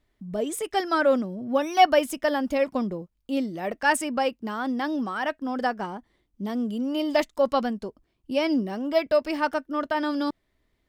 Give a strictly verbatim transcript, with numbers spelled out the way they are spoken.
Bicycle ಮಾರೋನು ಒಳ್ಳೆ bicycle ಅಂತ್ಹೇಳ್ಕೊಂಡು ಈ ಲಡ್ಕಾಸಿ ಬೈಕ್‌ನ ನಂಗ್ ಮಾರಕ್ ನೋಡ್ದಾಗ ನಂಗ್ ಇನ್ನಿಲ್ದಷ್ಟ್ ಕೋಪ ಬಂತು. ಏನ್ ನಂಗೇ ಟೋಪಿ ಹಾಕಕ್ ನೋಡ್ತಾನವ್ನು!